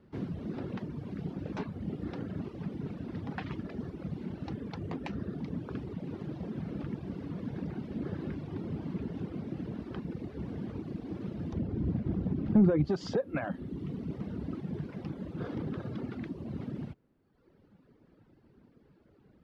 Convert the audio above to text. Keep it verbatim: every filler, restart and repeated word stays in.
Seems like it's just sitting there.